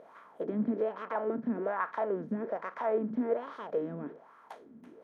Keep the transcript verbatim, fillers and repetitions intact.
Idan ka je gidan Makama a Kano za ka ga kayan tarihi da yawa.